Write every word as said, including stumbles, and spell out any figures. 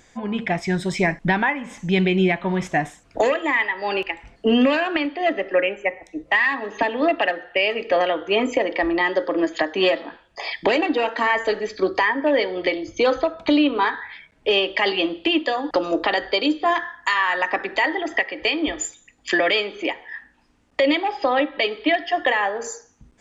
Comunicación social. Damaris, bienvenida, ¿cómo estás? Hola, Ana Mónica. Nuevamente desde Florencia, capital. Un saludo para usted y toda la audiencia de Caminando por Nuestra Tierra. Bueno, yo acá estoy disfrutando de un delicioso clima eh, calientito, como caracteriza a la capital de los caqueteños, Florencia. Tenemos hoy veintiocho grados